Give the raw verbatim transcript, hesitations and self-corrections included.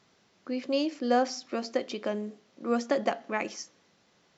Gwyneth loves Roasted Chicken Roasted Duck Rice